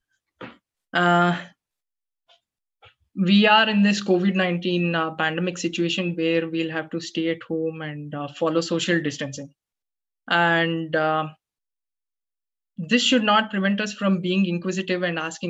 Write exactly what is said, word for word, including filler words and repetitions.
Uh, we are in this COVID nineteen uh, pandemic situation where we'll have to stay at home and uh, follow social distancing. And uh, this should not prevent us from being inquisitive and asking